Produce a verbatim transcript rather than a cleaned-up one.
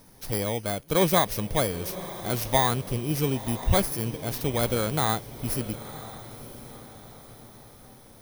tale that throws off some players, as Vaughn can easily be questioned as to whether or not he should be